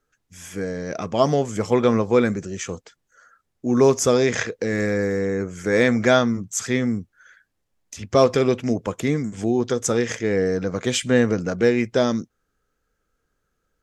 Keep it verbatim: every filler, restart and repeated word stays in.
ואברמוב יכול גם לבוא אליהם בדרישות. הוא לא צריך, והם גם צריכים טיפה יותר להיות מאופקים, והוא יותר צריך לבקש מהם ולדבר איתם.